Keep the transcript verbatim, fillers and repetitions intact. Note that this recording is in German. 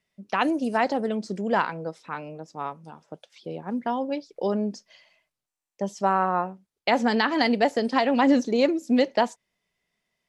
dann die Weiterbildung zur Doula angefangen. Das war ja, vor vier Jahren, glaube ich. Und das war erstmal im Nachhinein die beste Entscheidung meines Lebens mit, dass